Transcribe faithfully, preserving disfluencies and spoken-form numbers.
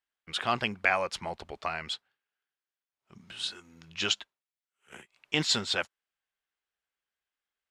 counting ballots multiple times, just instance after